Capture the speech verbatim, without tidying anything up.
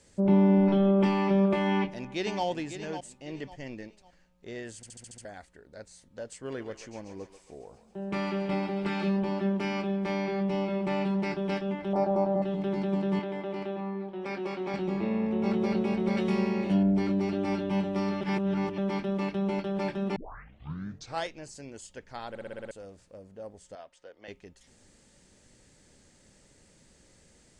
And getting all these notes independent is after. That's, that's really what you want to look for. Tightness in the staccato of, of double stops that make it